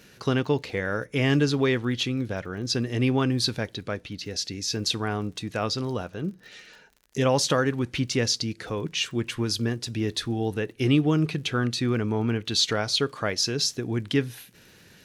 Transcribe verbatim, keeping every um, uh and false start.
clinical care and as a way of reaching veterans and anyone who's affected by P T S D since around two thousand eleven. It all started with P T S D Coach, which was meant to be a tool that anyone could turn to in a moment of distress or crisis that would give